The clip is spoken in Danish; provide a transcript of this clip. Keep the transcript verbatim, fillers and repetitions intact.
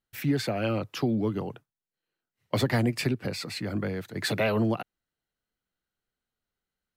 fire sejre og to uafgjort. Og så kan han ikke tilpasse sig, siger han bagefter. Ikke? Så der er jo nogle